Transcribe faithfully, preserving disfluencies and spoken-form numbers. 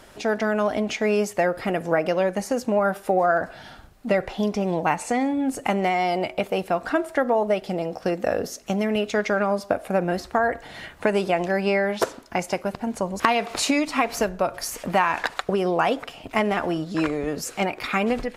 Journal entries, they're kind of regular. This is more for their painting lessons, and then if they feel comfortable, they can include those in their nature journals. But for the most part, for the younger years, I stick with pencils. I have two types of books that we like and that we use, and it kind of depends